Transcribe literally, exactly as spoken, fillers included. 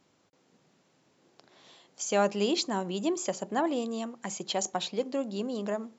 все отлично увидимся с обновлением а сейчас пошли к другим играм